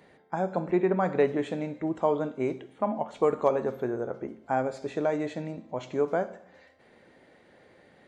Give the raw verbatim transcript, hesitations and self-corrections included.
I have completed my graduation in two thousand eight from Oxford College of Physiotherapy. I have a specialization in osteopath.